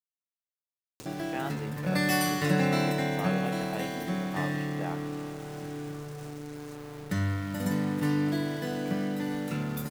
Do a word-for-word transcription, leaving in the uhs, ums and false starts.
Fernsehen veröffentlicht zahlreiche eigene literarische Werke.